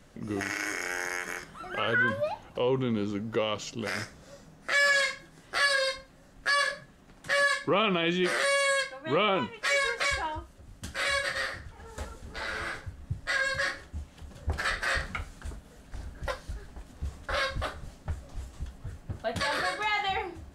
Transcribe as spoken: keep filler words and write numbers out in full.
Good. Odin, Odin is a gosling. Run, Isaac! Run! Watch out for brother!